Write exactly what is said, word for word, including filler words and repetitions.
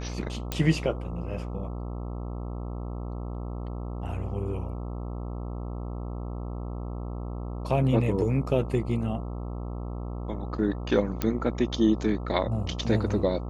ちょっとき厳しかったんだね、そこは。なるほど。他にね、あと、文化的な。僕、今日文化的というか、うん、聞きたいことがあっ